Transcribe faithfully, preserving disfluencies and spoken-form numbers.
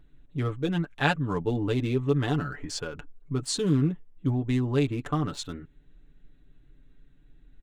"You have been an admirable lady of the manor," he said, "but soon you will be Lady Coniston."